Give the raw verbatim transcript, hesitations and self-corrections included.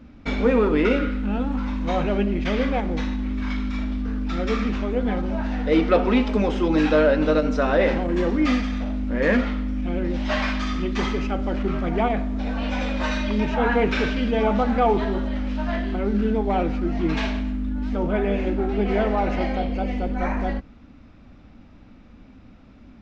Oui, oui, oui. Hein? No, la bendición de Merlo. La bendición de Merlo. E i plapulit come sono in Daranza, eh? No, io oui. Eh? E che si sa accompagnare. E so che Cecilia la bancauto. Ma non mi lo guardo sui giri. Devo vedere, devo vedere, guarda,